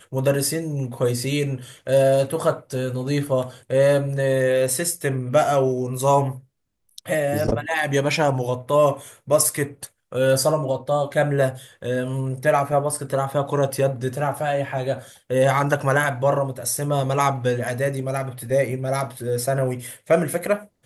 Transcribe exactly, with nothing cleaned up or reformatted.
مدرسين كويسين، آه، تخت نظيفة، آم، آه، سيستم بقى ونظام، آه، بالظبط. ملاعب يا باشا مغطاة، باسكت، آه، صالة مغطاة كاملة، آم، تلعب فيها باسكت، تلعب فيها كرة يد، تلعب فيها أي حاجة. آه، عندك ملاعب بره متقسمة، ملعب إعدادي، ملعب ابتدائي، ملعب ثانوي. فاهم الفكرة؟